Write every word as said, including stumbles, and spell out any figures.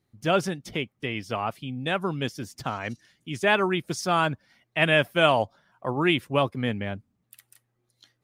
doesn't take days off. He never misses time. He's at Arif Hassan N F L. Arif, welcome in, man.